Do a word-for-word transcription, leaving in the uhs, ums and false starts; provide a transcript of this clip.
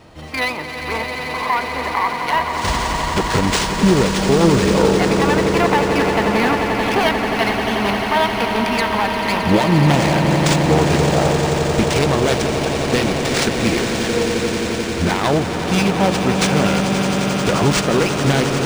Experience with haunted objects. The conspiratorial. Every time a mosquito bites you, it's a new chip that is being implanted into your bloodstream. One man, more than all, became a legend, then disappeared. Now he has returned to host the late night